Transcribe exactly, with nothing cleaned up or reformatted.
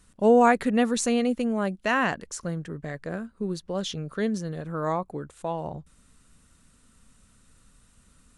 "Oh, I could never say anything like that," exclaimed Rebecca, who was blushing crimson at her awkward fall.